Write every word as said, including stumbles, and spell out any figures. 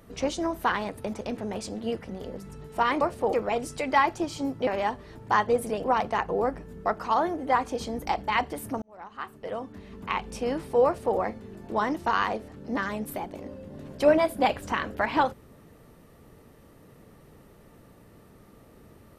nutritional science into information you can use. Find or for a registered dietitian area by visiting right dot org or calling the dietitians at Baptist Memorial Hospital at two four four, one five nine seven. Join us next time for Health